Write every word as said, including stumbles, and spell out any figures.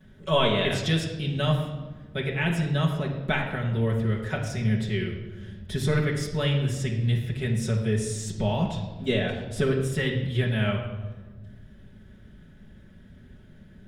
Oh yeah. It's just enough, like it adds enough like background lore through a cutscene or two to sort of explain the significance of this spot. Yeah. So it said, you know,